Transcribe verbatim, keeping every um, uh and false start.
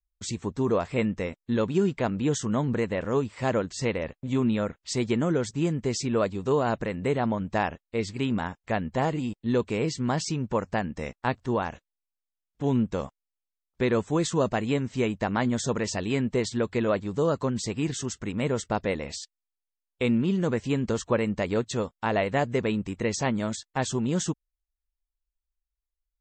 y futuro agente, lo vio y cambió su nombre de Roy Harold Scherer, junior, se llenó los dientes y lo ayudó a aprender a montar, esgrima, cantar y, lo que es más importante, actuar. Punto. Pero fue su apariencia y tamaño sobresalientes lo que lo ayudó a conseguir sus primeros papeles. En mil novecientos cuarenta y ocho, a la edad de veintitrés años, asumió su